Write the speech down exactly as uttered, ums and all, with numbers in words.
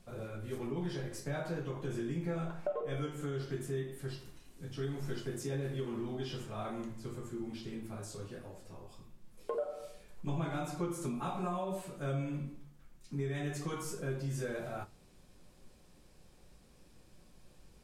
äh, virologischer Experte, Doktor Selinka. Er wird für, spezie für, Entschuldigung, für spezielle virologische Fragen zur Verfügung stehen, falls solche auftauchen. Nochmal ganz kurz zum Ablauf. Ähm, wir werden jetzt kurz äh, diese äh,